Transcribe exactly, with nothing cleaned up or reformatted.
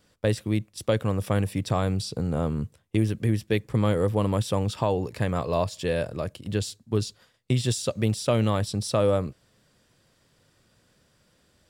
basically we'd spoken on the phone a few times, and um, he was a, he was a big promoter of one of my songs, Hole, that came out last year. Like he just was, he's just been so nice and so um.